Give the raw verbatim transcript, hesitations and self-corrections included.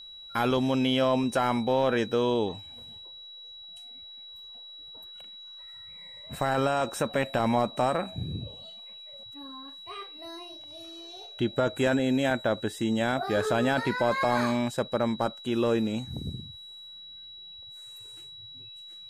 aluminium campur itu. Velg sepeda motor. Di bagian ini ada besinya, biasanya dipotong seperempat kilo ini.